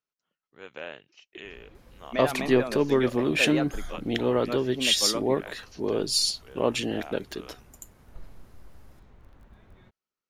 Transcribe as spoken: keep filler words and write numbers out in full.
After the October Revolution, Miloradovic's work was largely neglected.